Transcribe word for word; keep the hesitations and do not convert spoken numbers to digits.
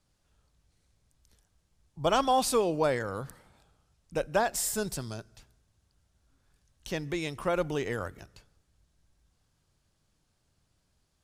But I'm also aware that that sentiment can be incredibly arrogant.